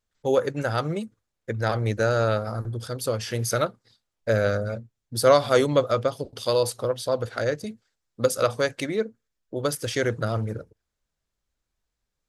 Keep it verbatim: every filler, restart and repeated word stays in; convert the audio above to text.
هو ابن عمي. ابن عمي ده عنده خمسة وعشرين سنة. آه بصراحة يوم ما ببقى باخد خلاص قرار صعب في حياتي، بسأل أخويا الكبير وبستشير ابن عمي ده.